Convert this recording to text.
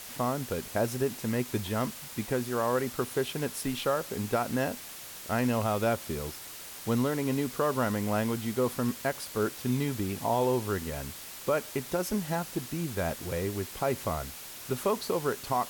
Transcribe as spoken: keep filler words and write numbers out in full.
fun, but hesitant to make the jump because you're already proficient at C Sharp and dot net? I know how that feels. When learning a new programming language, you go from expert to newbie all over again. But it doesn't have to be that way with Python. The folks over at Talk